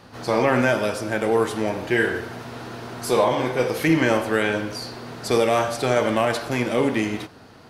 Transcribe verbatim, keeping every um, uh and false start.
So I learned that lesson, had to order some more material. So I'm going to cut the female threads so that I still have a nice clean O D